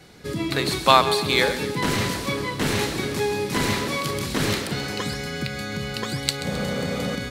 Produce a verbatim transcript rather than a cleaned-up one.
Place bombs here.